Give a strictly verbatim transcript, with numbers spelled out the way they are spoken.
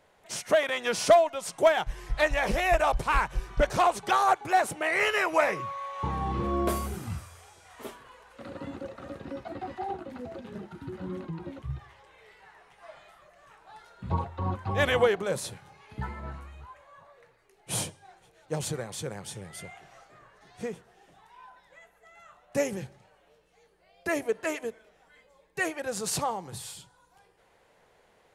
straight and your shoulders square and your head up high, because God blessed me anyway. Anyway, bless you. Y'all sit down, sit down, sit down, sit down. Hey, David, David, David, David is a psalmist.